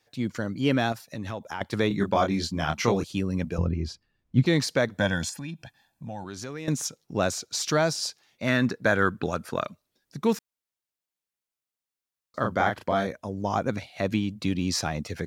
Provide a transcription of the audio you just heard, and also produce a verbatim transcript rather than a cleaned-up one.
you from E M F and help activate your body's natural healing abilities. You can expect better sleep, more resilience, less stress, and better blood flow. The cool thing are backed by a lot of heavy-duty scientific